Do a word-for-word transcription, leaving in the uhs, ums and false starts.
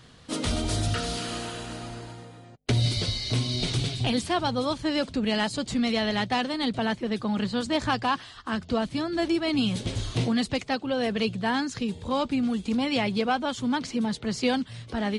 El sábado doce de octubre a las ocho y media de la tarde en el Palacio de Congresos de Jaca, actuación de Divenir. Un espectáculo de breakdance, hip hop y multimedia llevado a su máxima expresión para